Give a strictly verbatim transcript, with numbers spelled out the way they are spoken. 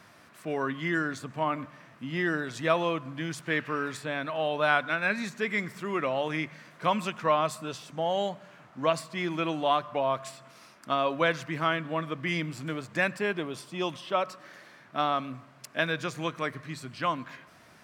for years upon years, yellowed newspapers and all that. And as he's digging through it all, he comes across this small, rusty little lockbox uh, wedged behind one of the beams, and it was dented, it was sealed shut, um, and it just looked like a piece of junk.